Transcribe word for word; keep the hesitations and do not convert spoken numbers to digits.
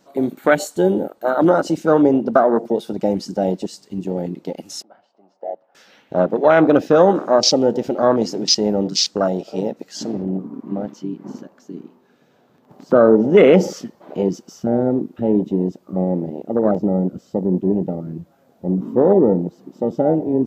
in Preston. Uh, I'm not actually filming the battle reports for the games today, just enjoying getting smashed instead. Uh, but what I'm going to film are some of the different armies that we're seeing on display here, because some of them are mighty sexy. So this is Sam Page's army, otherwise known as Southern Dunedain on the forums. So Sam, you